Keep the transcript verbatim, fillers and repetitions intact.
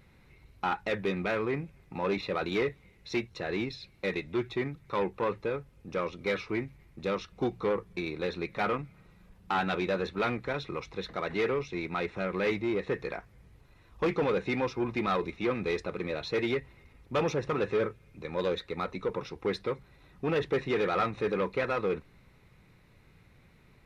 a Eben Berlin, Maurice Chevalier, Sid Charisse, Edith Duchin, Cole Porter, George Gershwin, George Cukor y Leslie Caron, a Navidades Blancas, Los Tres Caballeros y My Fair Lady, etcétera. Hoy, como decimos, última audición de esta primera serie, vamos a establecer, de modo esquemático por supuesto, una especie de balance de lo que ha dado el